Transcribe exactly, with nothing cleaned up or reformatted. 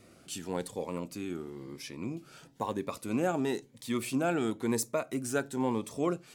qui vont être orientés euh, chez nous par des partenaires, mais qui au final euh, connaissent pas exactement notre rôle